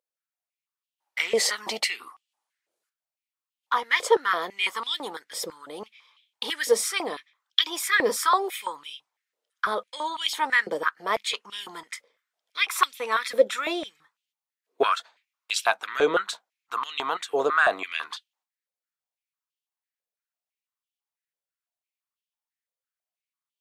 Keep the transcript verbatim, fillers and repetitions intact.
A seventy-two. I met a man near the monument this morning. He was a singer, and he sang a song for me. I'll always remember that magic moment, like something out of a dream. What? Is that the moment, the monument, or the man you meant?